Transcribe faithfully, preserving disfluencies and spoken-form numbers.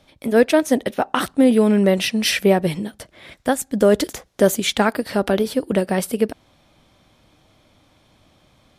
In Deutschland sind etwa acht Millionen Menschen schwerbehindert. Das bedeutet, dass sie starke körperliche oder geistige